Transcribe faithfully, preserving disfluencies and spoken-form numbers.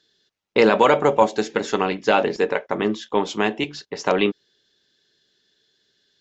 Elabora propostes personalitzades de tractaments cosmètics establint